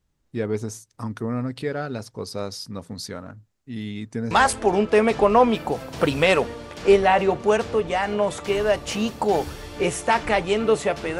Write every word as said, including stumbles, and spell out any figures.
Y a veces, aunque uno no quiera, las cosas no funcionan. Y tienes... Más por un tema económico. Primero, el aeropuerto ya nos queda chico, está cayéndose a pedazos.